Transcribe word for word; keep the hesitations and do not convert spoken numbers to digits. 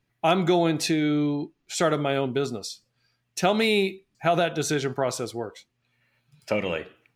I'm going to start up my own business. Tell me how that decision process works. Totally.